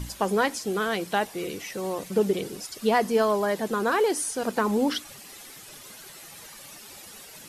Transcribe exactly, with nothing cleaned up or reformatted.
распознать на этапе еще до беременности. Я делала этот анализ, потому что